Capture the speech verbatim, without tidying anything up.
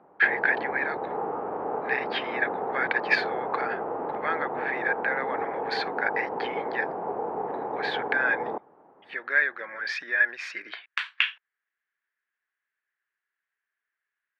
twekanywerako n'ekiyiira kukwata kisooka kubanga kuviira ddala wano mu busoga ejjinja ku Sudaani yogayoga mu nsi ya Misiri.